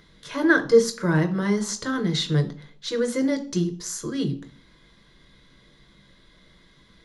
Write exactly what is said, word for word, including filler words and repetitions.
cannot describe my astonishment. She was in a deep sleep.